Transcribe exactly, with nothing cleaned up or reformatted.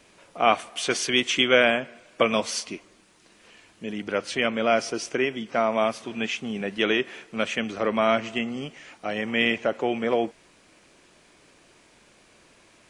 a v přesvědčivé plnosti. Milí bratři a milé sestry, vítám vás tu dnešní neděli v našem shromáždění a je mi takovou milou